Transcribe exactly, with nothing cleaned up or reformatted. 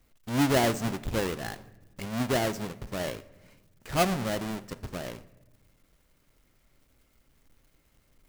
You guys need to carry that, and you guys need to play. Come ready to play.